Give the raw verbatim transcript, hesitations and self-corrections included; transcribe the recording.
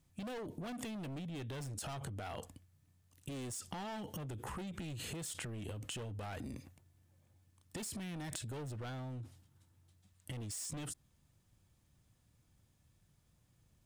You know, one thing the media doesn't talk about is all of the creepy history of Joe Biden. This man actually goes around and he sniffs